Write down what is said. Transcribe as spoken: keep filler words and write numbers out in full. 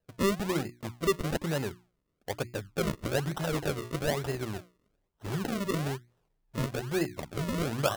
పేజీలో ఇప్పుడే చూస్తున్నాను. ఒక పెద్ద ప్రాధికారిక విప్లవాలు అందరూ ఈ డబ్బు ప్రపంచంలో ఉందా?